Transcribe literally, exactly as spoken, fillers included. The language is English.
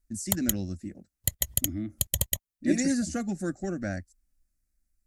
and see the middle of the field. Mm-hmm. It is a struggle for a quarterback.